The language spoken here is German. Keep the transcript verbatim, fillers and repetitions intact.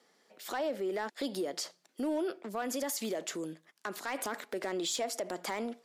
Freie Wähler regiert. Nun wollen sie das wieder tun. Am Freitag begannen die Chefs der Parteien